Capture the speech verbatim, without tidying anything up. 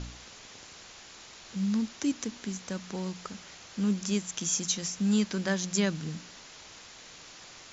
Ну ты-то пиздаболка, ну детский сейчас нету дождя, блин.